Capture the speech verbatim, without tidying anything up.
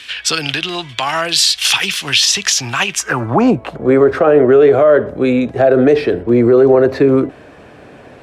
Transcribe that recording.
So in little bars, five or six nights a week. We were trying really hard. We had a mission. We really wanted to